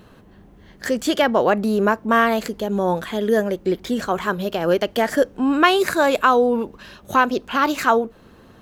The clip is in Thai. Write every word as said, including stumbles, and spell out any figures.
คือที่แกบอกว่าดีมากๆเนี่ยคือแกมองแค่เรื่องเล็กๆที่เขาทำให้แกเว้ยแต่แกคือไม่เคยเอาความผิดพลาดที่เขา